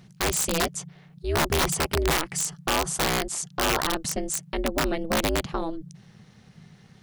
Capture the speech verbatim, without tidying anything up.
I see it. You will be a second Max, all silence, all absence, and a woman waiting at home.